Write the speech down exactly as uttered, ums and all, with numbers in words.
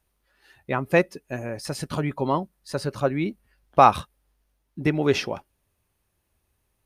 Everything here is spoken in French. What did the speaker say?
Et en fait, euh, ça se traduit comment? Ça se traduit par des mauvais choix.